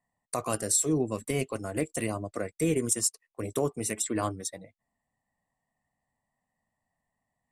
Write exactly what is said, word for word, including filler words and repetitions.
tagades sujuva teekonna elektrijaama projekteerimisest kuni tootmiseks üleandmiseni.